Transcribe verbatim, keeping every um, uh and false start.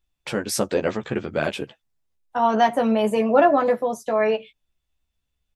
turned to something I never could have imagined. Oh, that's amazing. What a wonderful story.